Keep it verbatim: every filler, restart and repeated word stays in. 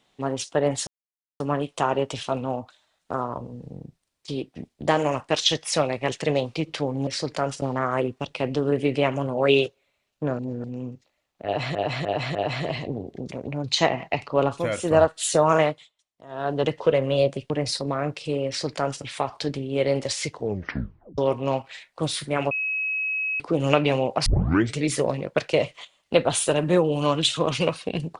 ma l'esperienza umanitaria ti fanno, ehm, ti danno una percezione che altrimenti tu né soltanto non hai, perché dove viviamo noi non, non c'è. Ecco, la Certo. considerazione, eh, delle cure mediche, oppure, insomma, anche soltanto il fatto di rendersi conto che al giorno consumiamo di cui non abbiamo assolutamente bisogno, perché ne basterebbe uno al giorno.